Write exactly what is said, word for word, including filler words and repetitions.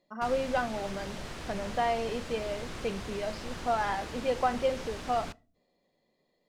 它会让我们可能在一些紧急的时刻啊，一些关键时刻，